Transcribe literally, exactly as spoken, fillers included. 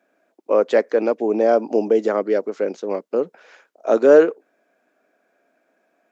Check करना, पुणे या मुंबई जहाँ भी आपके फ्रेंड्स हैं वहाँ पर। अगर